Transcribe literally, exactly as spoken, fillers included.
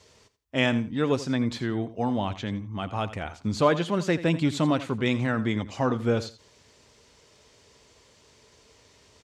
and you're listening to or watching my podcast. And so I just want to say thank you so much for being here and being a part of this.